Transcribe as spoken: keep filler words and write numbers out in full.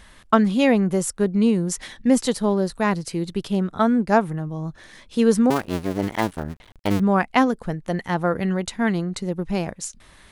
On hearing this good news, Mister Toller's gratitude became ungovernable. He was more eager than ever, and more eloquent than ever in returning to the repairs.